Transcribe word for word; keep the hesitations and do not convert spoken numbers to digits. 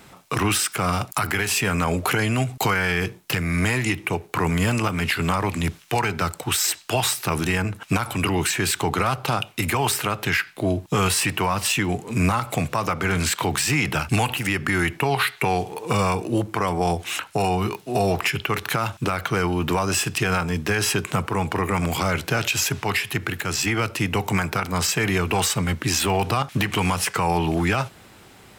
ruska agresija na Ukrajinu, koja je temeljito promijenila međunarodni poredak uspostavljen nakon Drugog svjetskog rata i geostratešku e, situaciju nakon pada Berlinskog zida. Motiv je bio i to što e, upravo o, ovog četvrtka, dakle u dvadeset jedan i deset na prvom programu H R T-a će se početi prikazivati dokumentarna serija od osam epizoda, Diplomatska oluja.